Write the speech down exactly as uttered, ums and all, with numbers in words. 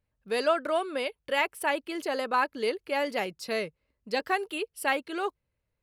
वेलोड्रोममे track cycle चलयबाक लेल कयल जाइत छै जखन कि साइकिलो